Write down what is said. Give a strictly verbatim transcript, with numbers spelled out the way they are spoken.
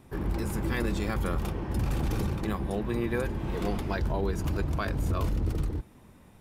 is the kind that you have to, you know, hold when you do it. It won't like always click by itself.